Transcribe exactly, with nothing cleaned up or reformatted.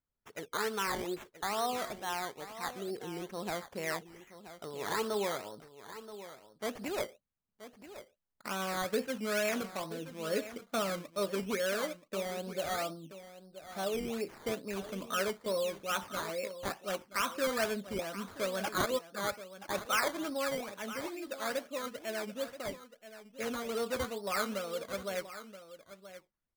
in our minds all about what's happening in mental health care around the world. Let's do it. Let's do it. Uh, this is Miranda Palmer's voice um, over here, and um, Kelly sent me some articles last night at, like, after eleven p.m., so when I woke up at five in the morning, I'm reading these articles, and I'm just, like, in a little bit of alarm mode of, like,